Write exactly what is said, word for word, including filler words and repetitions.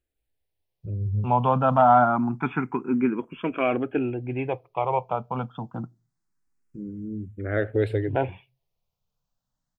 مهم. الموضوع ده بقى منتشر ك- ج- خصوصا في العربيات الجديدة بالكهرباء بتاعت فولكس وكده. مم. دي حاجة كويسة جدا. بس